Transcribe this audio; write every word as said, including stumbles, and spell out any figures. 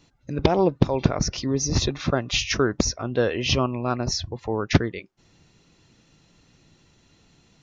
In the Battle of Pultusk he resisted French troops under Jean Lannes before retreating.